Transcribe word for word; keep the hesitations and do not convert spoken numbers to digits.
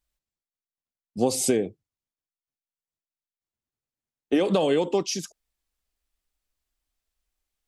Você. Eu não, eu tô te